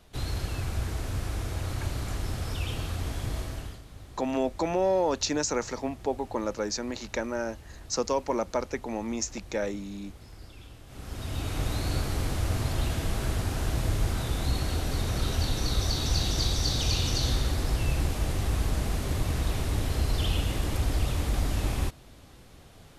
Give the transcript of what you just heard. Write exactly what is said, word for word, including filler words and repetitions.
Como, como China se reflejó un poco con la tradición mexicana, sobre todo por la parte como mística y...